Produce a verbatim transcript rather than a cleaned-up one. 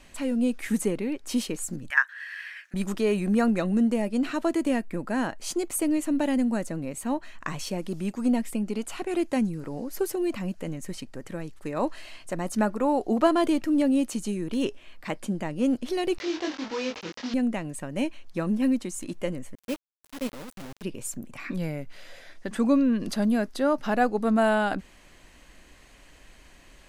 사용의 규제를 지시했습니다. 미국의 유명 명문대학인 하버드 대학교가 신입생을 선발하는 과정에서 아시아계 미국인 학생들을 차별했다는 이유로 소송을 당했다는 소식도 들어와 있고요. 자, 마지막으로 오바마 대통령의 지지율이 같은 당인 힐러리 클린턴 후보의 대통령 당선에 영향을 줄 수 있다는 소식 사례로 전해드리겠습니다. 예, 조금 전이었죠. 바락 오바마